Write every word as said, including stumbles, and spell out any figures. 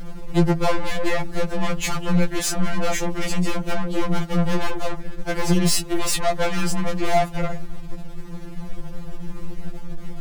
И дополнением к этому отчету, написанному нашим президентом Гилбертом Делонгом, оказались весьма полезными для автора.